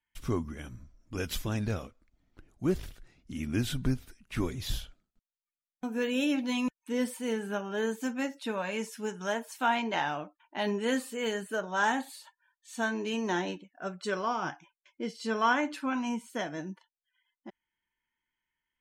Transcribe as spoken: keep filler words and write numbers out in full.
Program. Let's find out with Elizabeth Joyce. Good evening. This is Elizabeth Joyce with Let's Find Out, and this is the last Sunday night of July. It's July twenty-seventh.